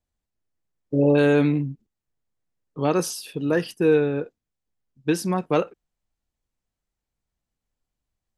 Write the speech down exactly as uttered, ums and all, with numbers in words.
Ähm, war das vielleicht äh, Bismarck? War,